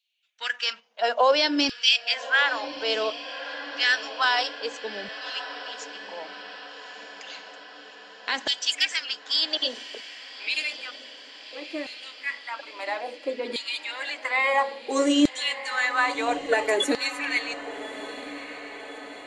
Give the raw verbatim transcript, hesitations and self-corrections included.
Porque eh, obviamente es raro, pero ya Dubái es como muy turístico. Hasta chicas en bikini. Miren, yo me quedé loca la primera vez que yo llegué. Yo literal era Houdini en Nueva York, la canción esa de Little.